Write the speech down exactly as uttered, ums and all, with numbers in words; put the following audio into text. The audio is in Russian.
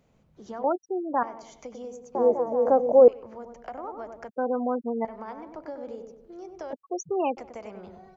Я очень рад, что есть какой вот робот, который можно нормально поговорить, не то с некоторыми.